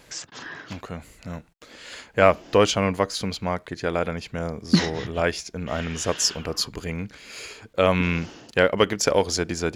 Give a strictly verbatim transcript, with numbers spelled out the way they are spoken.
Okay, ja. Ja, Deutschland und Wachstumsmarkt geht ja leider nicht mehr so leicht in einem Satz unterzubringen. Ähm, ja, aber gibt's ja auch, ist ja dieser